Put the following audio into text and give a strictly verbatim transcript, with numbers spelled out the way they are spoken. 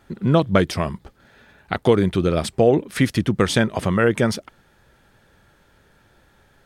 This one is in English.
not by Trump. According to the last poll, fifty-two percent of Americans